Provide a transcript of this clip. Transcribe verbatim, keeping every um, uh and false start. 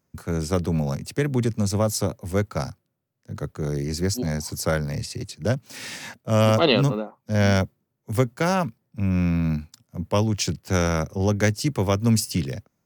задумала. И теперь будет называться ВК, как известная mm. социальная сеть. Да? Ну, понятно, ну, да. Э, ВК м, получит э, логотипы в одном стиле.